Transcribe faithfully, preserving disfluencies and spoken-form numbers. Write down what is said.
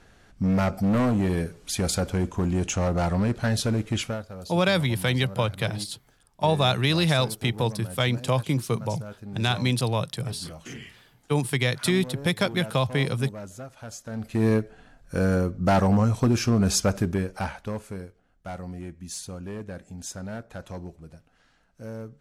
مبنای سیاست‌های کلی چهار برنامه پنج ساله کشور توسط or wherever you find your podcasts. All that really helps people to find Talking Football, and that means a lot to us. Don't forget too to pick up your copy of the هستن که برنامه‌های خودشون رو نسبت به اهداف برنامه بیست ساله در این سند تطابق بدن.